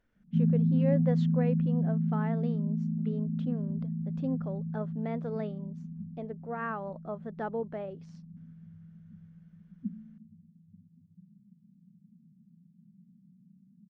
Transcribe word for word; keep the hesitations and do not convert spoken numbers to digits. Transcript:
She could hear the scraping of violins being tuned, the tinkle of mandolins, and the growl of the double bass.